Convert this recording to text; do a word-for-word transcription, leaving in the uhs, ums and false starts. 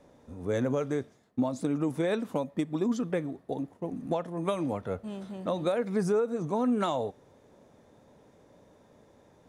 Whenever the monsoon used to fail, from people used to take water from groundwater. Mm-hmm. Now Ghat Reserve is gone now.